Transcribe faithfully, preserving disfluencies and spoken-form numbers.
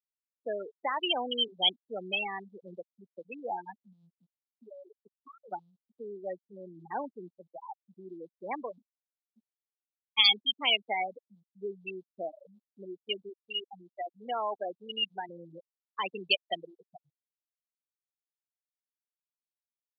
So Savioni went to a man who owned a pizzeria who was in mountains of debt due to his gambling. And he kind of said, will you kill Maurizio Gucci? And he said, no, but we need money. I can get somebody to kill him.